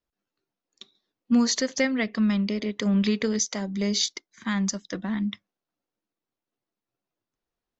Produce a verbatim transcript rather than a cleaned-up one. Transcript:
Most of them recommended it only to established fans of the band.